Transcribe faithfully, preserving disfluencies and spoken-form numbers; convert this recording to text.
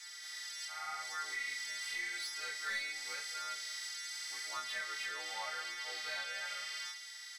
uh, where we infuse the grain with, uh, with one temperature of water. We hold that at a